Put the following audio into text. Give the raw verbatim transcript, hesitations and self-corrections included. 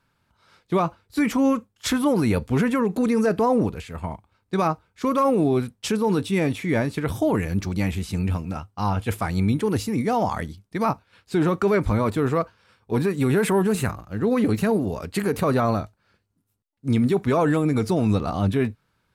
对吧？最初吃粽子也不是就是固定在端午的时候，对吧？说端午吃粽子进院屈原，其实后人逐渐是形成的啊，这反映民众的心理愿望而已，对吧？所以说各位朋友，就是说我就有些时候就想，如果有一天我这个跳江了，你们就不要扔那个粽子了啊，就是